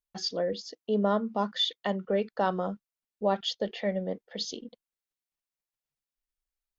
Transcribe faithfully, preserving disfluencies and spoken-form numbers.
wrestlers Imam Baksh and Great Gama watched the tournament proceed.